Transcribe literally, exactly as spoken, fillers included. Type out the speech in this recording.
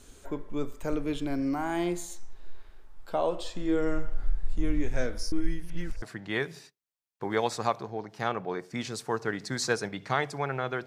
Equipped with television and nice couch here. Here you have forgive, but we also have to hold accountable. Ephesians four thirty-two says, and be kind to one another,